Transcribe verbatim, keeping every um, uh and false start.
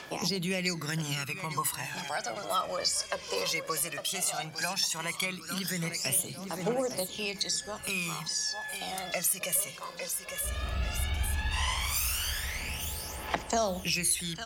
J'ai dû aller au grenier avec mon beau-frère. J'ai posé le pied sur une planche sur laquelle il venait de passer. Et elle s'est cassée. Je suis